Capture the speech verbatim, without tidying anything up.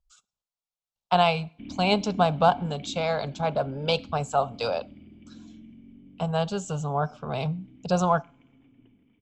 And I planted my butt in the chair and tried to make myself do it. And that just doesn't work for me. It doesn't work